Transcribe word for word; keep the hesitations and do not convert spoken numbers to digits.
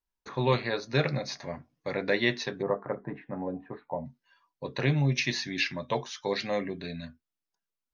Психологія здирництва передається бюрократичним ланцюжком, отримуючи свій шматок з кожної людини.